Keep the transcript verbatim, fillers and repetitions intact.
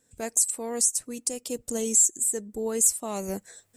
Rex Forrest Whitaker plays the boy's father.